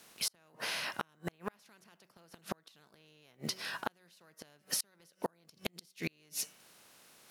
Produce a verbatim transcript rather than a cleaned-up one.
So um, many restaurants had to close, unfortunately, and other sorts of service-oriented industries